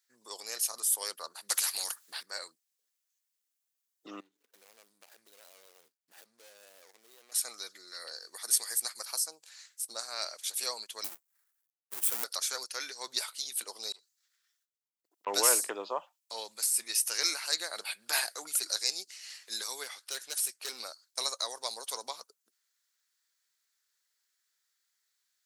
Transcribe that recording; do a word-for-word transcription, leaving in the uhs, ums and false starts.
باغنيه لسعد الصغير بقى، بحبك يا حمار، بحبها قوي. مم. اللي هو انا بحب بحب اغنيه مثلا لواحد اسمه حسن احمد حسن اسمها شفيع ومتولي. الفيلم بتاع شفيع ومتولي هو بيحكيه في الاغنيه موال بس كده صح؟ اه بس بيستغل حاجه انا بحبها قوي في الاغاني، اللي هو يحط لك نفس الكلمه ثلاث او اربع مرات ورا بعض